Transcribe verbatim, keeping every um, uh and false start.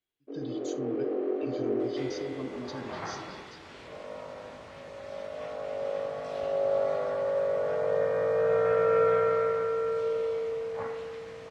De terechtvoeren en grondigheid zijn van onze rechtsstaat.